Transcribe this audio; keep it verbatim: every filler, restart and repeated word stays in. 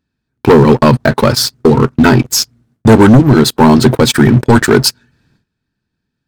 plural of eques, or knights. There were numerous bronze equestrian portraits